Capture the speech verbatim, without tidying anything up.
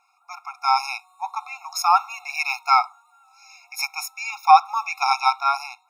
पर पड़ता है वो कभी नुकसान भी नहीं रहता। इसे तस्बीह फातिमा भी कहा जाता है।